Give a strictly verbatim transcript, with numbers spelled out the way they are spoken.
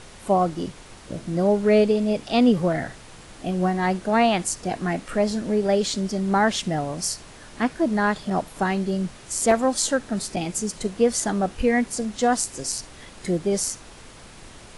foggy, with no red in it anywhere, and when I glanced at my present relations in Marshmallows, I could not help finding several circumstances to give some appearance of justice to this